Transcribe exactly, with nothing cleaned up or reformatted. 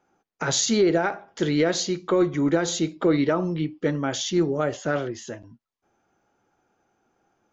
Hasiera Triasiko-Jurasiko iraungipen masiboa ezarri zen.